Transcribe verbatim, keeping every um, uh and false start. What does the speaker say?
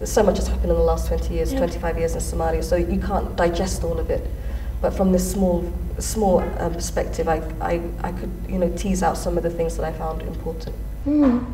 So much has happened in the last twenty years, yeah. twenty-five years in Somalia, so you can't digest all of it. But from this small, small uh, perspective, I, I, I could, you know, tease out some of the things that I found important. Mm.